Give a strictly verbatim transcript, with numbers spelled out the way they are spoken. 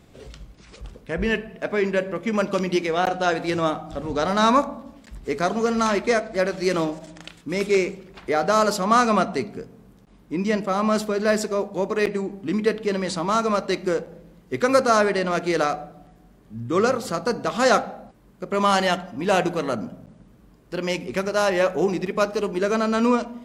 Cabinet අපොයින්ටඩ් ප්‍රොකියුමන්ට් කමිටි එකේ වාර්තාවේ තියෙනවා කරුණු ගණනාවක්. ඒ කරුණු ගණනාව එකක් යට තියෙනවා මේකේ ඒ අදාළ සමාගමත් එක්ක Indian Farmers Fertilizer Cooperative Limited කියන මේ සමාගමත් එක්ක එකඟතාවයට එනවා කියලා ඩොලර් සත දහයක් ප්‍රමාණයක් මිල අඩු කරලන්න. ඒතර මේ එකඟතාවය ඔවුන් ඉදිරිපත් කරපු මිල ගණන් අනුව